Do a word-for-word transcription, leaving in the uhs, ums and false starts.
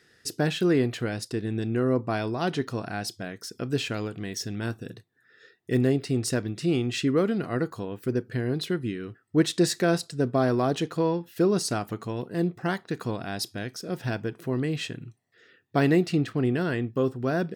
especially interested in the neurobiological aspects of the Charlotte Mason method. In nineteen seventeen, she wrote an article for the Parents' Review which discussed the biological, philosophical, and practical aspects of habit formation. By nineteen twenty-nine, both Webb